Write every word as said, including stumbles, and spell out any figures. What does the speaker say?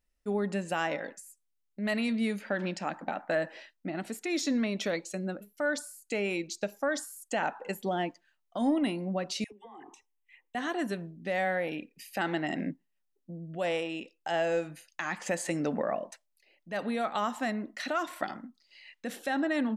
your desires. Many of you have heard me talk about the manifestation matrix, and the first stage, the first step is like owning what you want. That is a very feminine way of accessing the world that we are often cut off from. The feminine